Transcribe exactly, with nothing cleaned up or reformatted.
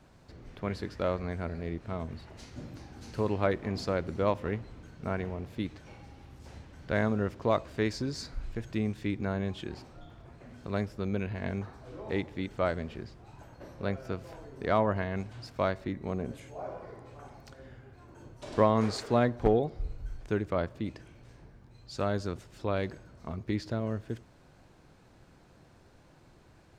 twenty-six thousand eight hundred eighty pounds. Total height inside the belfry, ninety-one feet. Diameter of clock faces, fifteen feet nine inches. The length of the minute hand, eight feet five inches. Length of the hour hand is five feet one inch. Bronze flagpole, thirty-five feet. Size of flag on peace tower, fifty.